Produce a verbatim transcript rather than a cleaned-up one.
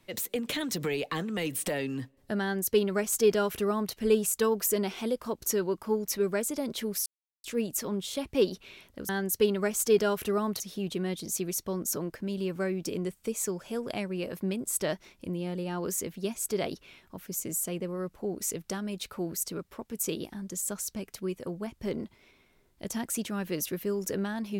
in Canterbury and Maidstone. A man's been arrested after armed police dogs and a helicopter were called to a residential street on Sheppey. The man's been arrested after armed a huge emergency response on Camellia Road in the Thistle Hill area of Minster in the early hours of yesterday. Officers say there were reports of damage caused to a property and a suspect with a weapon. A taxi driver's revealed a man who